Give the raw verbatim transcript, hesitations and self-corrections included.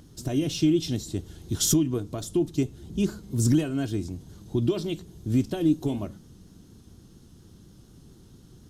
Настоящие личности, их судьбы, поступки, их взгляды на жизнь. Художник Виталий Комар.